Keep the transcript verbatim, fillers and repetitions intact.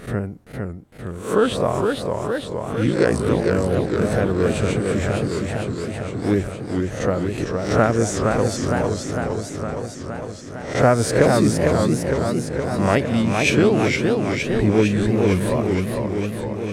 For, for, for first off, first off, first off, you guys don't know the kind of relationship we have with with Travis, Travis, Travis, Travis, Travis Kelce might be chill with people using the